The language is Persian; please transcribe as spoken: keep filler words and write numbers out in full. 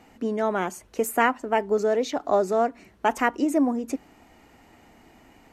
بینام است که ثبت و گزارش آزار و تبعیض محیط